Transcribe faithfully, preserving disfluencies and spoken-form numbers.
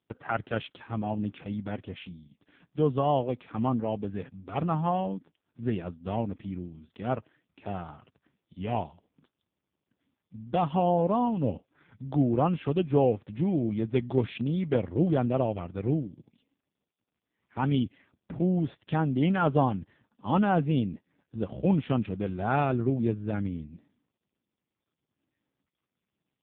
ترکش کمان کی برکشید، دو زاغ کمان را به زه برنهاد، ز یزدان پیروزگر کرد یاد. بهاران و گوران شده جفت جوی، ز گشنی به روی اندر آورده روی. همی پوست کندین از آن آن از این، ز خونشان شده لعل روی زمین.